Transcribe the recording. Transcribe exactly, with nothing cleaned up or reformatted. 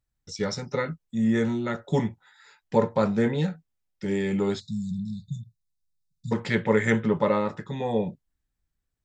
Universidad Central y en la C U N. Por pandemia, te lo estudié. Porque, por ejemplo, para darte como